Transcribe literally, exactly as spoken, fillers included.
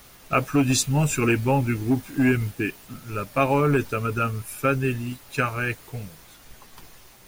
(Applaudissements sur les bancs du groupe U M P.) La parole est à Madame Fanélie Carrey-Conte.